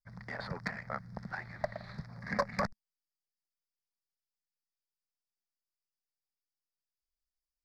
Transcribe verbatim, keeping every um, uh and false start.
Yes, okay. Uh, thank you.